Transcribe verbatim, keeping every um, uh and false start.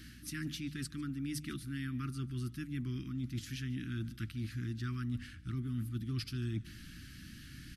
Cjańci to jest komendy miejskie, oceniają bardzo pozytywnie, bo oni tych ćwiczeń, takich działań robią w Bydgoszczy